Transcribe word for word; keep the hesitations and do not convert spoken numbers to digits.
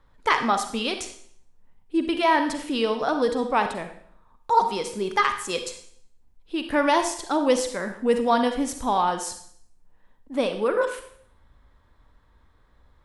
That must be it. He began to feel a little brighter. Obviously, that's it. He caressed a whisker with one of his paws. They were af-